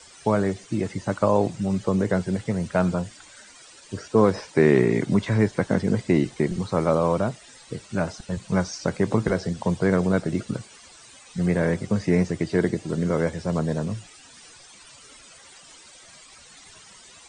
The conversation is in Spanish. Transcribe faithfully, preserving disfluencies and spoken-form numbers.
cuáles, y así he sacado un montón de canciones que me encantan. Justo, este, muchas de estas canciones que, que hemos hablado ahora, eh, las, las saqué porque las encontré en alguna película. Y mira, ve, qué coincidencia, qué chévere que tú también lo veas de esa manera, ¿no?